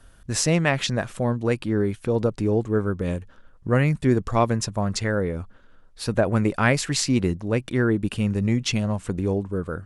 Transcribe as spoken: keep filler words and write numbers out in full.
The same action that formed Lake Erie filled up the old riverbed, running through the province of Ontario, so that when the ice receded, Lake Erie became the new channel for the old river.